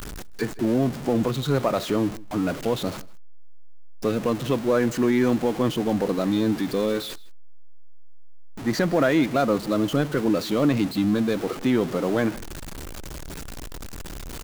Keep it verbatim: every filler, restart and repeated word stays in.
estuvo un, un proceso de separación con la esposa. Entonces de pronto eso puede haber influido un poco en su comportamiento y todo eso. Dicen por ahí, claro, también son especulaciones y chismes deportivos, pero bueno.